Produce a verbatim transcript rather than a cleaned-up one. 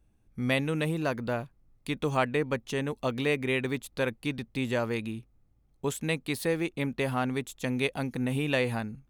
ਮੈਨੂੰ ਨਹੀਂ ਲੱਗਦਾ ਕਿ ਤੁਹਾਡੇ ਬੱਚੇ ਨੂੰ ਅਗਲੇ ਗ੍ਰੇਡ ਵਿੱਚ ਤਰੱਕੀ ਦਿੱਤੀ ਜਾਵੇਗੀ। ਉਸ ਨੇ ਕਿਸੇ ਵੀ ਇਮਤਿਹਾਨ ਵਿੱਚ ਚੰਗੇ ਅੰਕ ਨਹੀਂ ਲਏ ਹਨ।